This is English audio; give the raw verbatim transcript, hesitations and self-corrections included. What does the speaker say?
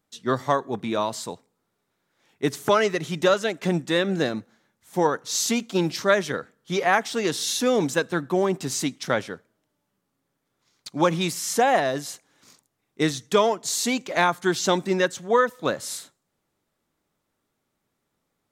your heart will be also. It's funny that he doesn't condemn them for seeking treasure. He actually assumes that they're going to seek treasure. What he says is don't seek after something that's worthless.